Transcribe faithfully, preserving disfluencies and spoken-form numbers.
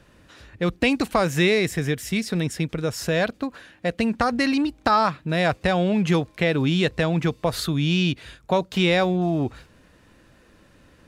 Eu tento fazer esse exercício, nem sempre dá certo, é tentar delimitar, né, até onde eu quero ir, até onde eu posso ir, qual que é o...